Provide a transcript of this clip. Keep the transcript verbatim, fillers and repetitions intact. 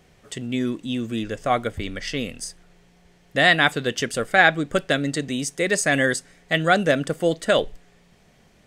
to new E U V lithography machines. Then, after the chips are fabbed, we put them into these data centers and run them to full tilt.